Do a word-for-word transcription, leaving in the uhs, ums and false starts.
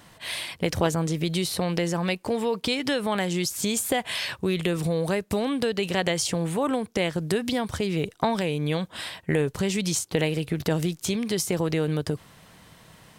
Les trois individus sont désormais convoqués devant la justice où ils devront répondre de dégradation volontaire de biens privés en Réunion, le préjudice de l'agriculteur victime de ces rodéos de moto.